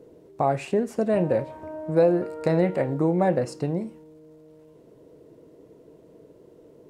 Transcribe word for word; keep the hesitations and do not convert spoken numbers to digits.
Partial surrender. Well, can it undo my destiny?